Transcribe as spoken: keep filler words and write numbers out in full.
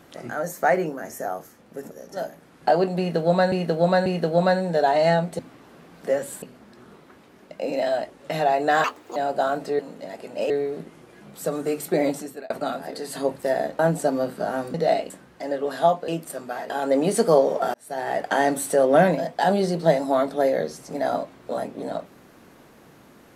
I was fighting myself with it. Look, I wouldn't be the woman, be the woman, be the woman that I am to this. You know, had I not, you know, gone through, I can name through some of the experiences that I've gone through. I just hope that on some of um, today, and it'll help aid somebody. On the musical uh, side, I'm still learning. I'm usually playing horn players, you know, like, you know,